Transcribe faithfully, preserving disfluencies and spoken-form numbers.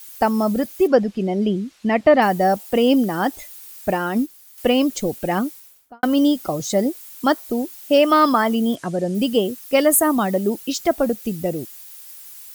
ತಮ್ಮ ವೃತ್ತಿ ಬದುಕಿನಲ್ಲಿ ನಟರಾದ ಪ್ರೇಮ್ ನಾಥ್, ಪ್ರಾಣ್, ಪ್ರೇಮ್ ಚೋಪ್ರಾ, ಕಾಮಿನಿ ಕೌಶಲ್ ಮತ್ತು ಹೇಮಾ ಮಾಲಿನಿ ಅವರೊಂದಿಗೆ ಕೆಲಸ ಮಾಡಲು ಇಷ್ಟಪಡುತ್ತಿದ್ದರು.